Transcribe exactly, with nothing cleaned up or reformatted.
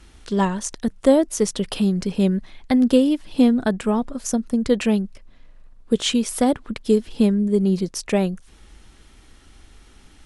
At last a third sister came to him and gave him a drop of something to drink, which she said would give him the needed strength.